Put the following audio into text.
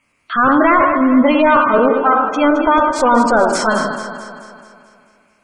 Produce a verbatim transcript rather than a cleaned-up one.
हाम्रा इन्द्रियहरू अत्यन्त चञ्चल छन्।